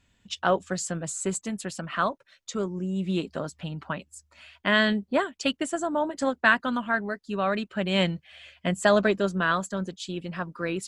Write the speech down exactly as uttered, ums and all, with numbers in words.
reach out for some assistance or some help to alleviate those pain points. And yeah, take this as a moment to look back on the hard work you already put in and celebrate those milestones achieved and have grace